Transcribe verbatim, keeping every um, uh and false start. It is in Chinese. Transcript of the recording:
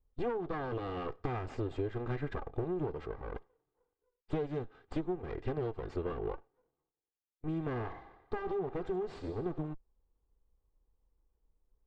又到了大四学生开始找工作的时候了。最近几乎每天都有粉丝问我，咪妈，到底我该做我喜欢的工作